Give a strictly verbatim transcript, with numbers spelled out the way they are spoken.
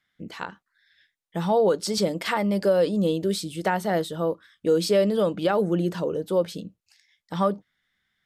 他。然后我之前看那个一年一度喜剧大赛的时候，有一些那种比较无厘头的作品，然后